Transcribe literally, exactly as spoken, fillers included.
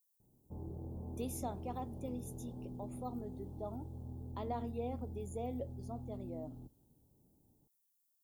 Dessin caractéristique en forme de dent à l'arrière des ailes antérieures.